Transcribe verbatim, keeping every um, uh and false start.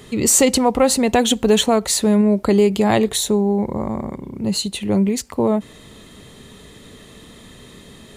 И с этим вопросом я также подошла к своему коллеге Алексу, носителю английского.